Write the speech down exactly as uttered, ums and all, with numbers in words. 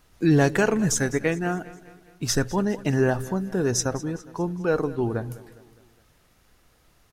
La carne se drena y se pone en la fuente de servir con verdura.